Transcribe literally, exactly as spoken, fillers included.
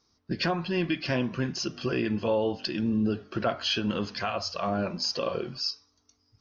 The company became principally involved in the production of cast iron stoves.